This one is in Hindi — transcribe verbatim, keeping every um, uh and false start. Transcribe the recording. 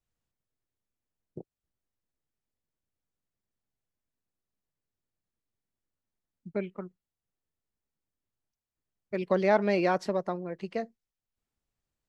बिल्कुल। बिल्कुल यार, मैं याद से बताऊंगा, ठीक है।